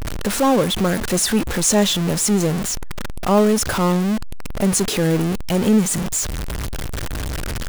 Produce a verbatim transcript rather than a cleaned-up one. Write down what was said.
The flowers mark the sweet procession of seasons. All is calm and security and innocence.